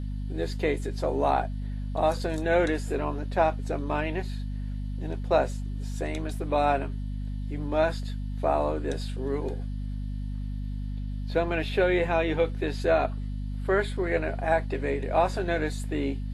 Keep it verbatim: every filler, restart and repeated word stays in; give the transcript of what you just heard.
In this case, it's a lot. Also notice that on the top it's a minus and a plus, the same as the bottom. You must follow this rule. So I'm going to show you how you hook this up. First, we're going to activate it. Also notice the